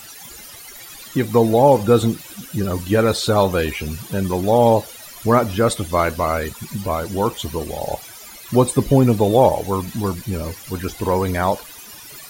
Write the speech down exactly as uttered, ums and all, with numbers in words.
if the law doesn't, you know, get us salvation, and the law, we're not justified by by works of the law, what's the point of the law? We're we're you know we're just throwing out